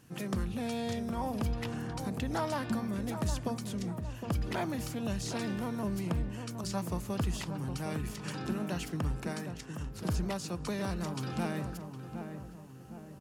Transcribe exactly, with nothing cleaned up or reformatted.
In my lane, no, I did not like how my niggas spoke to me. Made me feel like saying no, no me. Cause I fought for this in my life. They don't dash me my guy. So to myself, where I will lie.